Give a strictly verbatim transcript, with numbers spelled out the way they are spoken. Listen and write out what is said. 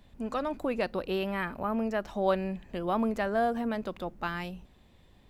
มึงก็ต้องคุยกับตัวเองอะว่ามึงจะทนหรือว่ามึงจะเลิกให้มันจบๆไป